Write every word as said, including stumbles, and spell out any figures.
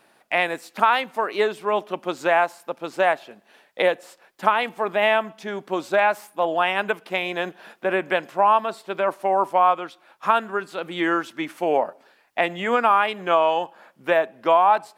And it's time for Israel to possess the possession. It's time for them to possess the land of Canaan that had been promised to their forefathers hundreds of years before. And you and I know that God's